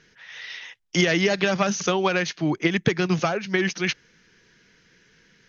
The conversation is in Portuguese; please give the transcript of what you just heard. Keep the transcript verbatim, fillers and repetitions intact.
E aí a gravação era, tipo, ele pegando vários meios de transporte